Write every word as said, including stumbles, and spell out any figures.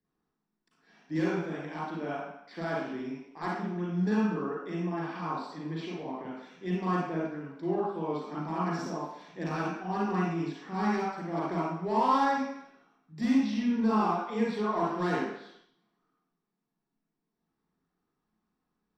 The other thing, after that tragedy, I can remember in my house in Mishawaka, in my bedroom, door closed, I'm by myself, and I'm on my knees crying out to God, God, why did you not answer our prayers?